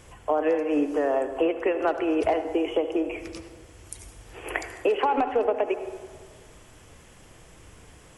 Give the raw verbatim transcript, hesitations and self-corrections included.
a rövid hétköznapi edzésekig. És harmadsorban pedig